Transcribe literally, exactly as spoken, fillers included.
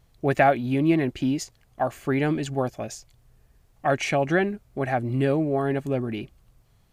Without union and peace, our freedom is worthless. Our children would have no warrant of liberty.